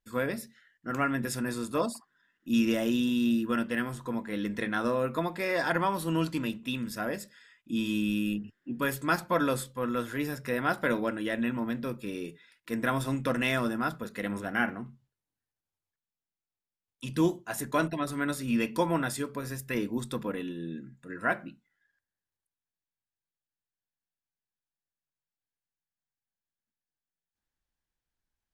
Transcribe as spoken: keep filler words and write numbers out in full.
jueves. Normalmente son esos dos. Y de ahí, bueno, tenemos como que el entrenador, como que armamos un Ultimate Team, ¿sabes? Y, y pues más por los, por los risas que demás, pero bueno, ya en el momento que, que entramos a un torneo o demás, pues queremos ganar, ¿no? ¿Y tú, hace cuánto más o menos y de cómo nació pues este gusto por el, por el rugby?